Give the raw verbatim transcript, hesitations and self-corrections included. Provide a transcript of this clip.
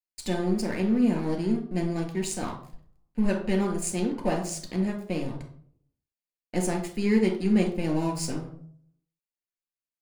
Stones are in reality men like yourself, who have been on the same quest and have failed, as I fear that you may fail also.